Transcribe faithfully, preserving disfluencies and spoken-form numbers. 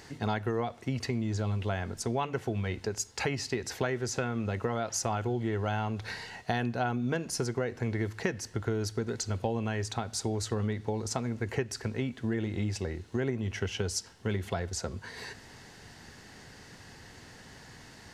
and I grew up eating New Zealand lamb. It's a wonderful meat. It's tasty, it's flavoursome, they grow outside all year round, and um, mince is a great thing to give kids because whether it's in a bolognese type sauce or a meatball, it's something that the kids can eat really easily, really nutritious, really flavoursome.